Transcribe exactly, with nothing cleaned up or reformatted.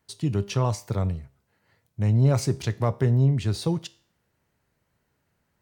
do čela strany. Není asi překvapením, že současně